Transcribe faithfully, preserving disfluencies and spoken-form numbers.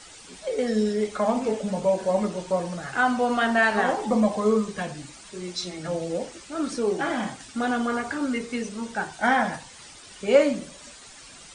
Eh, quand on come about for me before na. Ambo mandala. Oh, Bamako yolu tabi. Oh, I'm so. Ah, mana mana come the Facebook. Ah, hey.